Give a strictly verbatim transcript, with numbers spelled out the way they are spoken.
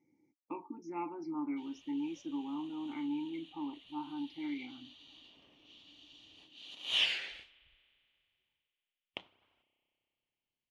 Okudzava's mother was the niece of a well-known Armenian poet, Vahan Terian.